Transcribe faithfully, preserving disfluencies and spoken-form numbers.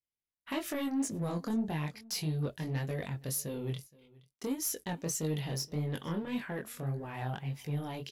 Hi friends, welcome back to another episode. This episode has been on my heart for a while. I feel like